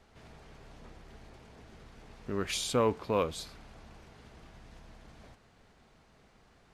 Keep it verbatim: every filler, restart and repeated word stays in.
We were so close.